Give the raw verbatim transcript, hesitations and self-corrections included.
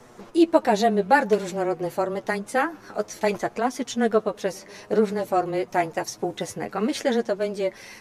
I pokażemy bardzo różnorodne formy tańca, od tańca klasycznego poprzez różne formy tańca współczesnego. Myślę, że to będzie